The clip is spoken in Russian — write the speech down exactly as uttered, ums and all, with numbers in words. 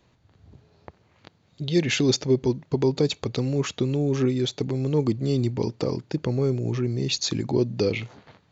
Я решила с тобой поболтать, потому что ну уже я с тобой много дней не болтал, ты по моему уже месяц или год даже